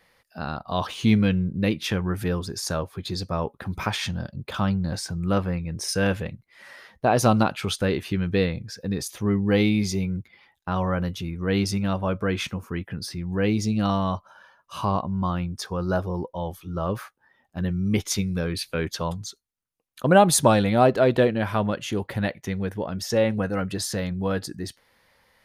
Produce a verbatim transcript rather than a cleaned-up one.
uh, our human nature reveals itself, which is about compassionate and kindness and loving and serving. That is our natural state of human beings. And it's through raising our energy, raising our vibrational frequency, raising our heart and mind to a level of love and emitting those photons. I mean, I'm smiling. I, I don't know how much you're connecting with what I'm saying, whether I'm just saying words at this